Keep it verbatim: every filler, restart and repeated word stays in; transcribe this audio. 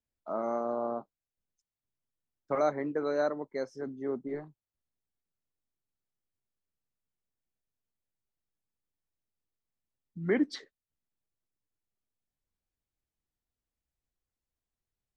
आ, थोड़ा हिंट दो यार, वो कैसी सब्जी होती है? मिर्च?